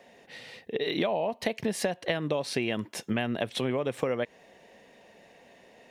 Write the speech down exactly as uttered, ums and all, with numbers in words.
Ja, tekniskt sett en dag sent, men eftersom vi var där förra veckan